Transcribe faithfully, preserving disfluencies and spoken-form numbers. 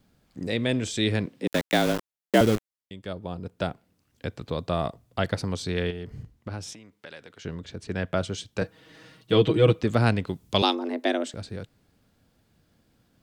ei mennyt siihen itse käytön, käytön niinkään, vaan että, että tuota, aika semmoisia vähän simppeleitä kysymyksiä, että siinä ei päässyt sitten, joutu, jouduttiin vähän niin kuin palaamaan niihin perusasioihin.